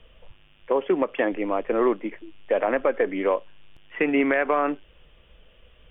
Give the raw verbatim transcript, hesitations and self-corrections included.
ဒေါ်စုမပြန်ခင်မှာကျွန်တော်တို့ဒီဒါနဲ့ပတ်သက်ပြီးတော့ Cindy Melbourne